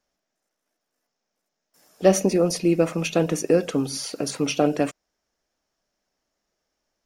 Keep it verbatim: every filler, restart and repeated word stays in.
Lassen Sie uns lieber vom Stand des Irrtums als vom Stand der